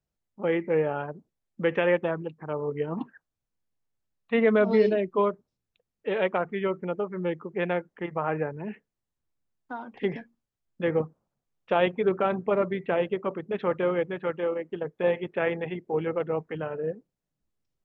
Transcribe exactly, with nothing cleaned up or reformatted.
वही तो यार, बेचारे का टैबलेट खराब हो गया। ठीक है, मैं अभी है ना वही। एक और ए- एक आखिरी जोक सुना, तो फिर मेरे को है ना कहीं बाहर जाना है। हाँ ठीक ठीक है। है। देखो, चाय की दुकान पर अभी चाय के कप इतने छोटे हो गए, इतने छोटे हो गए कि लगता है कि चाय नहीं पोलियो का ड्रॉप पिला रहे हैं।